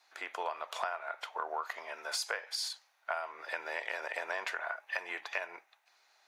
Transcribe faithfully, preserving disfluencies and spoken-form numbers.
people on the planet were working in this space, um, in the in the, in the internet, and you and